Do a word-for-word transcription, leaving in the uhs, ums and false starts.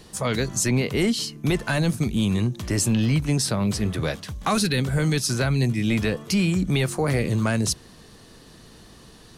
Folge singe ich mit einem von Ihnen dessen Lieblingssongs im Duett. Außerdem hören wir zusammen in die Lieder, die mir vorher in meines